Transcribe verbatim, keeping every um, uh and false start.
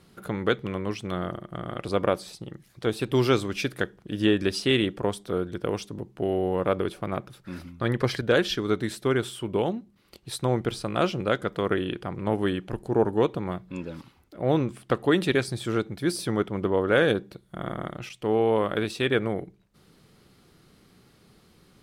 Бэтмену нужно разобраться с ними. То есть это уже звучит как идея для серии, просто для того, чтобы порадовать фанатов. Mm-hmm. Но они пошли дальше, и вот эта история с судом и с новым персонажем, да, который там новый прокурор Готэма, mm-hmm. он такой интересный сюжетный твист всему этому добавляет, что эта серия, ну,